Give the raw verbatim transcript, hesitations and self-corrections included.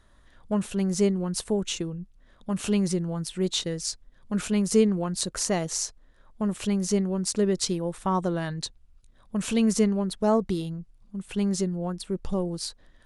One flings in one's fortune, one flings in one's riches, one flings in one's success, one flings in one's liberty or fatherland, one flings in one's well-being, one flings in one's repose,